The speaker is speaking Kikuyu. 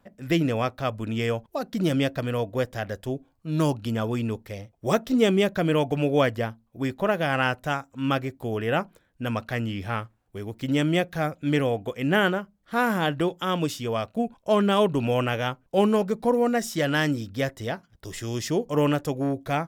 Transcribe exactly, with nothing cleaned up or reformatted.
thĩinĩ wa kambuni ĩyo. Wakinyia mĩaka mĩrongo ĩtandatũ no nginya wĩinũke. Wakinyia mĩaka mĩrongo mũgwanja wĩkoraga arata magĩkũrĩra na makanyiha. Wĩgũkinyia mĩaka mĩrongo ĩnana haha andũ a mũciĩ waku ona ũndũ monaga. Ona ũngĩkorwo na ciana nyingĩ atĩa, tũcũcũ, orona tũguka,